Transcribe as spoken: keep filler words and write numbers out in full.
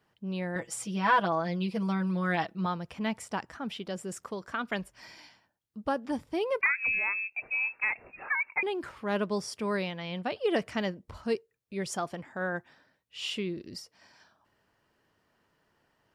near Seattle, and you can learn more at mama connects dot com. She does this cool conference. But the thing about an incredible story, and I invite you to kind of put yourself in her shoes.